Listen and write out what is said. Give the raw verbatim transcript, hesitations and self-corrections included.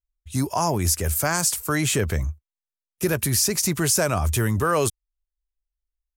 you always get fast, free shipping. Get up to sixty percent off during Burrow's